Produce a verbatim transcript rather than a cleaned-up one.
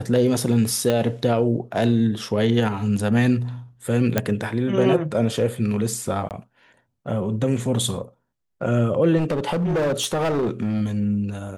هتلاقي مثلا السعر بتاعه قل شوية عن زمان، فاهم؟ لكن تحليل البيانات امم. أنا شايف إنه لسه آه، قدامه فرصة. آه، قول لي أنت بتحب تشتغل من